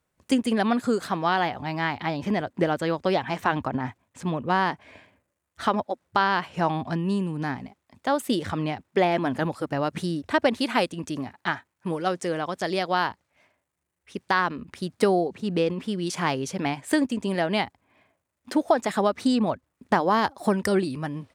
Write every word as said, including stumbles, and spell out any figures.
จริงๆแล้วมันคือคำว่าอะไรเอาง่ายๆอ่ะอย่างเช่นเดี๋ยวเดี๋ยวเราจะยกตัวอย่างให้ฟังก่อนนะสมมติว่าคำว่าโอปป้าฮยองออนนี่นูนาเนี่ยเจ้าสี่คำเนี้ยแปลเหมือนกันหมดคือแปลว่าพี่ถ้าเป็นที่ไทยจริงๆอ่ะอ่ะสมมติเราเจอเราก็จะเรียกว่าพี่ตั้มพี่โจพี่เบนซ์พี่วิชัยใช่ไหมซึ่งจริงๆแล้วเนี่ยทุกคนใช้คำว่าพี่หมดแต่ว่าคนเกาหลีมัน